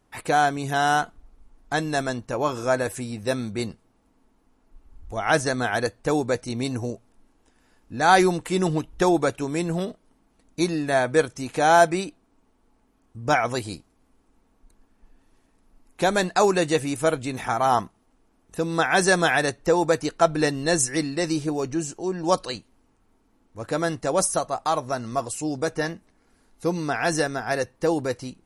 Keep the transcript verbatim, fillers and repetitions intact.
أحكامها أن من توغل في ذنب وعزم على التوبة منه لا يمكنه التوبة منه إلا بارتكاب بعضه، كمن أولج في فرج حرام ثم عزم على التوبة قبل النزع الذي هو جزء الوطي، وكمن توسط أرضا مغصوبة ثم عزم على التوبة